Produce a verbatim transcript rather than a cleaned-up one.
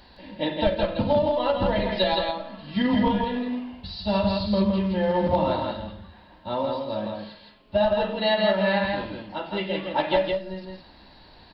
And, and to pull my brains out, you wouldn't stop smoking marijuana. I was like, that would never happen. I'm thinking, I guess this